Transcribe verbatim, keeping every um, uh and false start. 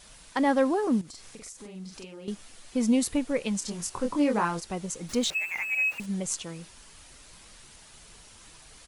Another wound! Exclaimed Daly, his newspaper instincts quickly aroused by this addition of mystery.